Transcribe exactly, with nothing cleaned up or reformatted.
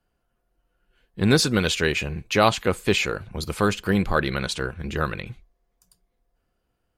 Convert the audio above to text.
In this administration, Joschka Fischer was the first Green Party minister in Germany.